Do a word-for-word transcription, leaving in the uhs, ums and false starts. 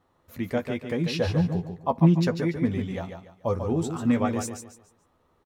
Africa के कई शहरों को अपनी चपेट में ले लिया और रोज आने वाले